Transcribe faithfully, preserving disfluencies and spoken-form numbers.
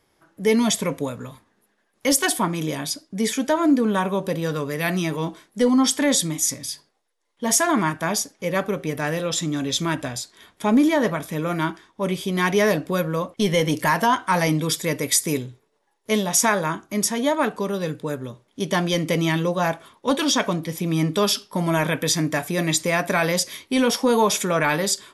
de nuestro pueblo. Estas familias disfrutaban de un largo periodo veraniego de unos tres meses. La Sala Matas era propiedad de los señores Matas, familia de Barcelona originaria del pueblo y dedicada a la industria textil. En la sala ensayaba el coro del pueblo y también tenían lugar otros acontecimientos como las representaciones teatrales y los juegos florales